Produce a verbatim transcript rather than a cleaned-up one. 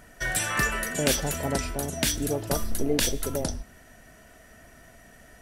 Evet arkadaşlar, Euro Truck Simulator ikide